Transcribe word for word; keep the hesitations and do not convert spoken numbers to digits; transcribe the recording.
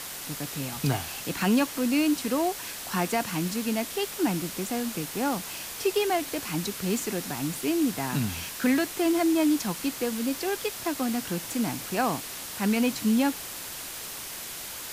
돼요. 네. 이 박력분은 주로 과자 반죽이나 케이크 만들 때 사용되고요. 튀김할 때 반죽 베이스로도 많이 쓰입니다. 음. 글루텐 함량이 적기 때문에 쫄깃하거나 그렇진 않고요. 반면에 중력